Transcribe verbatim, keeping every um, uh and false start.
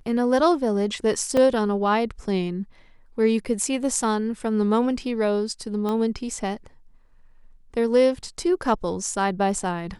In a little village that stood on a wide plain, where you could see the sun from the moment he rose to the moment he set, there lived two couples side by side.